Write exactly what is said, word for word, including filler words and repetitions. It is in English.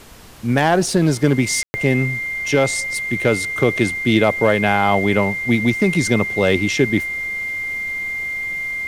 Madison is going to be second just because Cook is beat up right now. We don't. We, we think he's going to play. He should be.